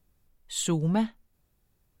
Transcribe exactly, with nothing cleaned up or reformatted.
Soma